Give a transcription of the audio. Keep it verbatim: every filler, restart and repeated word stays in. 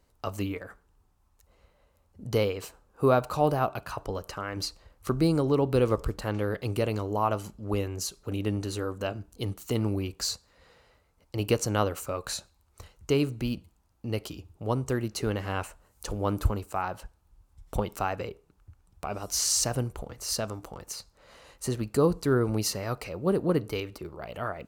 of the year. Dave, who I've called out a couple of times for being a little bit of a pretender and getting a lot of wins when he didn't deserve them in thin weeks. And he gets another, folks. Dave beat Nikki one thirty-two point five to one twenty-five point five eight by about seven points, seven points. So as we go through and we say, okay, what, what did Dave do right? All right,